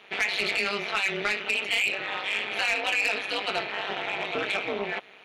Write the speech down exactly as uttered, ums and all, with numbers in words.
Prestige Girls Home Rugby team. So what are you going to store for them? For a couple of them.